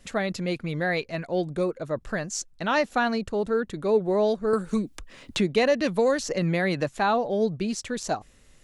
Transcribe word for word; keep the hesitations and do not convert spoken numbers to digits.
trying to make me marry an old goat of a prince, and I finally told her to go whirl her hoop, to get a divorce and marry the foul old beast herself.